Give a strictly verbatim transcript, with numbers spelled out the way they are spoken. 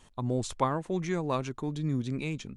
a most powerful geological denuding agent.